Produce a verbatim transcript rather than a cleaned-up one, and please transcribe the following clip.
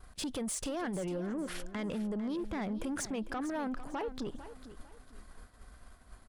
She can stay under your roof, and in the meantime things may come round quietly.